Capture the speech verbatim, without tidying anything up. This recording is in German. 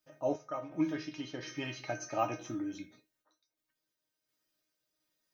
Aufgaben unterschiedlicher Schwierigkeitsgrade zu lösen.